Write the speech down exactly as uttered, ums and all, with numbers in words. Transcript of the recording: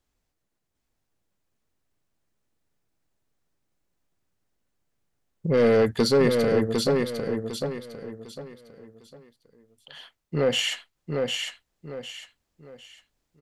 آه، الجزائر آه، تقريبا، صح؟ الجزائر تقريبا، صح؟ ماشي. ماشي. ماشي. ماشي. ماشي.